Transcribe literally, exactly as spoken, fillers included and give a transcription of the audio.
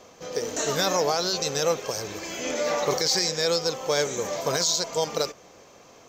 Vienen a robar el dinero al pueblo, porque ese dinero es del pueblo, con eso se compra.